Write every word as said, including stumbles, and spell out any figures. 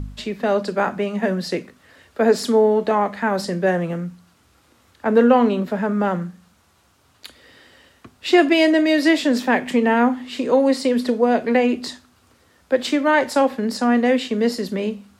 she felt about being homesick for her small, dark house in Birmingham, and the longing for her mum. She'll be in the musician's factory now. She always seems to work late, but she writes often, so I know she misses me.